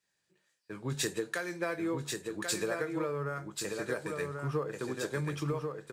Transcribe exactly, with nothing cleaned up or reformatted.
el widget del calendario, el widget, del widget calendario, de la calculadora, widget de la calculadora, incluso este widget que es muy chulo, este